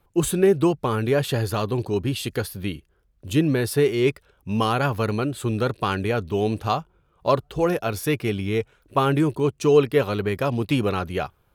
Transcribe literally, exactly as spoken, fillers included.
اس نے دو پانڈیا شہزادوں کو بھی شکست دی جن میں سے ایک ماراورمن سندر پانڈیا دوم تھا اور تھوڑے عرصے کے لیے پانڈیوں کو چول کے غلبے کا مطیع بنا دیا۔